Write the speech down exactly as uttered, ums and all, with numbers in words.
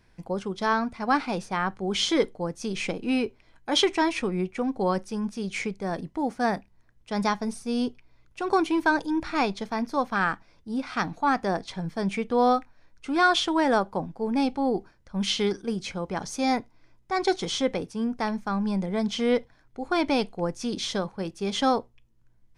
美国主张台湾海峡不是国际水域，而是专属于中国经济区的一部分。专家分析，中共军方鹰派这番做法以喊话的成分居多，主要是为了巩固内部，同时力求表现。但这只是北京单方面的认知，不会被国际社会接受。